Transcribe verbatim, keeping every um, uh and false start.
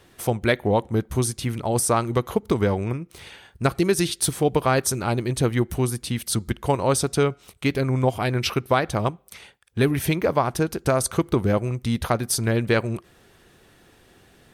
von BlackRock mit positiven Aussagen über Kryptowährungen. Nachdem er sich zuvor bereits in einem Interview positiv zu Bitcoin äußerte, geht er nun noch einen Schritt weiter. Larry Fink erwartet, dass Kryptowährungen die traditionellen Währungen